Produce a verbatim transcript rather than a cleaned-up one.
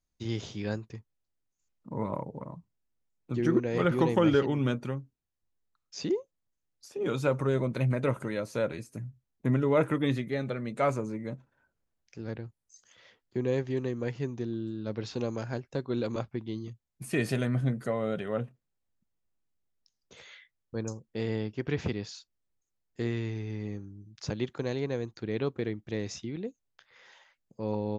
Sí, es gigante. Wow, wow. Yo vi Yo creo una que vez, igual vi una escojo el de un imagen. metro. ¿Sí? Sí, o sea, pero yo con tres metros que voy a hacer, ¿viste? En primer lugar, creo que ni siquiera entra en mi casa, así que. Claro. Yo una vez vi una imagen de la persona más alta con la más pequeña. Sí, sí, es la imagen que acabo de ver igual. Bueno, eh, ¿qué prefieres? Eh, ¿salir con alguien aventurero pero impredecible?